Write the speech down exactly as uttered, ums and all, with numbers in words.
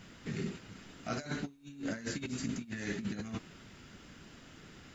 अगर कोई ऐसी स्थिति है कि जहाँ